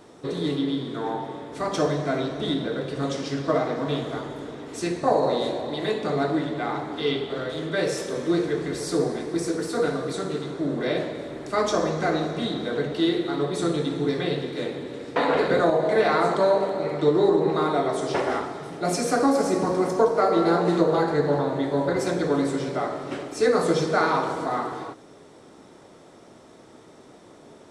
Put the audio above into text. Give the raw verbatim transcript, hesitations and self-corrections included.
bottiglie di vino, faccio aumentare il P I L perché faccio circolare moneta. Se poi mi metto alla guida e eh, investo due o tre persone, queste persone hanno bisogno di cure, faccio aumentare il P I L perché hanno bisogno di cure mediche. Avete però creato un dolore, un male alla società. La stessa cosa si può trasportare in ambito macroeconomico, per esempio con le società. Se una società alfa